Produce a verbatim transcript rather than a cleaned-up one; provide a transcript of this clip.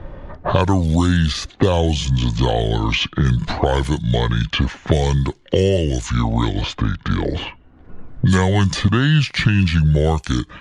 how to raise thousands of dollars in private money to fund all of your real estate deals. Now, in today's changing market,